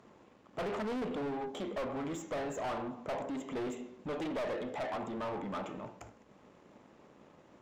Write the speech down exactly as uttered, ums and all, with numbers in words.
But they continue to keep a bullish stance on properties plays, noting that the impact on demand will be marginal.